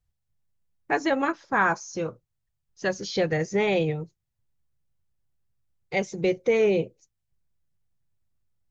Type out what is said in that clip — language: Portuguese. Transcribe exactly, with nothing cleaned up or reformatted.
Fazer uma fácil. Você assistia desenho? S B T?